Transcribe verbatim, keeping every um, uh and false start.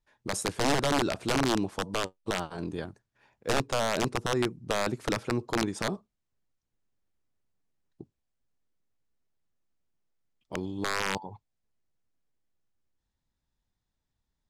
بس الفيلم ده من الافلام المفضله عندي يعني. انت انت طيب ليك في الافلام الكوميدي صح؟ الله.